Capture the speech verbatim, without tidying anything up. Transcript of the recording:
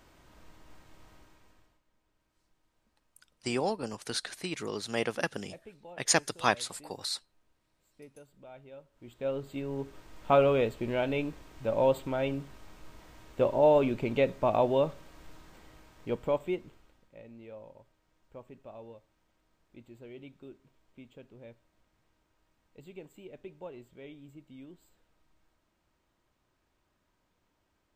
The organ of this cathedral is made of ebony, except the pipes, of course. Status bar here, which tells you how long it has been running, the ore's mine, the ore you can get per hour, your profit, and your profit per hour, which is a really good feature to have. As you can see, Epic Bot is very easy to use.